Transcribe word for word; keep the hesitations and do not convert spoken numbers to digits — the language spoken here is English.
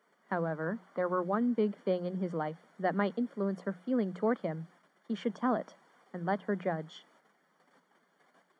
However, there were one big thing in his life that might influence her feeling toward him. He should tell it, and let her judge.